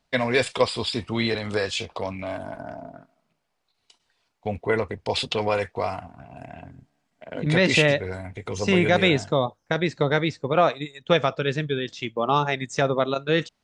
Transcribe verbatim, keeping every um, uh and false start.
che non riesco a sostituire invece con, eh, con quello che posso trovare qua. Eh, eh, capisci Invece, che, che cosa sì, voglio dire? capisco, capisco, capisco, però eh, tu hai fatto l'esempio del cibo, no? Hai iniziato parlando del cibo.